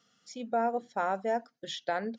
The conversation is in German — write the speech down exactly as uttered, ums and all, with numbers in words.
abziehbare Fahrwerk bestand